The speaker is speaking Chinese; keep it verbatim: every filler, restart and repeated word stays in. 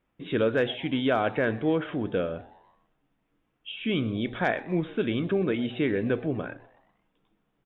起了在叙利亚占多数的逊尼派穆斯林中的一些人的不满。